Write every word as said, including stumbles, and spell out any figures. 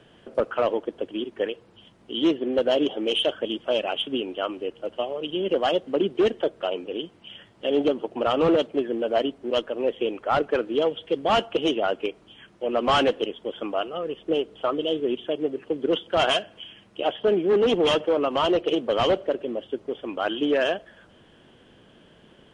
पर खड़ा होकर तकरीर करे। ये जिम्मेदारी हमेशा खलीफा राशिदी अंजाम देता था और ये रिवायत बड़ी देर तक कायम रही। यानी जब हुक्मरानों ने अपनी जिम्मेदारी पूरा करने से इनकार कर दिया, उसके बाद कहीं जाके उलमा ने फिर इसको संभाला। और इसमें सामिल ज़हीर साहब ने बिल्कुल दुरुस्त कहा है कि असल यूं नहीं हुआ कि उलमा ने कहीं बगावत करके मस्जिद को संभाल लिया है,